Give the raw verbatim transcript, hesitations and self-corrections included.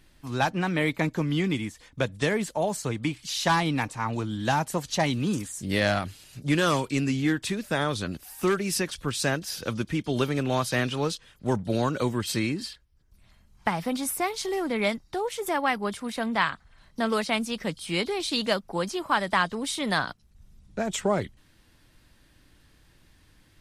Latin American communities, but there is also a big Chinatown with lots of Chinese. Yeah. You know, in the year two thousand, thirty-six percent of the people living in Los Angeles were born overseas. 百分之三十六的人都是在外国出生的。那洛杉矶可绝对是一个国际化的大都市呢。That's right.